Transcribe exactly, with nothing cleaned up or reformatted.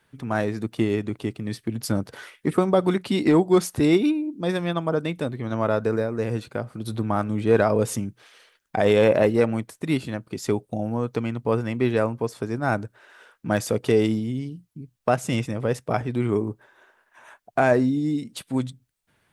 muito mais do que, do que aqui no Espírito Santo. E foi um bagulho que eu gostei, mas a minha namorada nem tanto, que minha namorada ela é alérgica a frutos do mar no geral, assim. Aí é, aí é muito triste, né? Porque se eu como, eu também não posso nem beijar ela, não posso fazer nada. Mas só que aí, paciência, né? Faz parte do jogo. Aí, tipo,